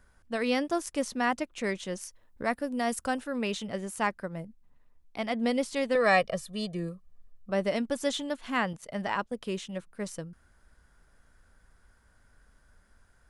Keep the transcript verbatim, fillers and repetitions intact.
The Oriental Schismatic Churches recognize confirmation as a sacrament and administer the rite as we do, by the imposition of hands and the application of chrism.